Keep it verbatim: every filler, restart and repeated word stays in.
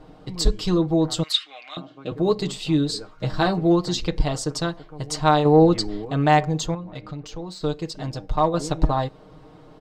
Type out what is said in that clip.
a two kilovolt transformer, a voltage fuse, a high voltage capacitor, a diode, a magnetron, a control circuit and a power supply.